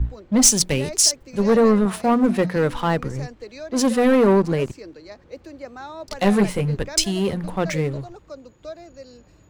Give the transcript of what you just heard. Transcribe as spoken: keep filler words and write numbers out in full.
Missus Bates, the widow of a former vicar of Highbury, was a very old lady, everything but tea and quadrille.